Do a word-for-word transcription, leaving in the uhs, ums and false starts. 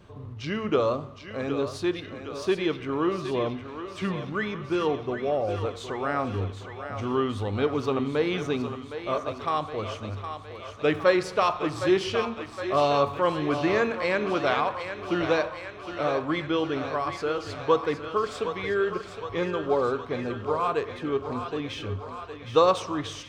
Judah, Judah and the city, Judah, city of Jerusalem, Jerusalem to rebuild the wall that surrounded Jerusalem. It was an amazing uh, accomplishment. They faced opposition uh, from within and without through that uh, rebuilding process, but they persevered in the work and they brought it to a completion, thus restoring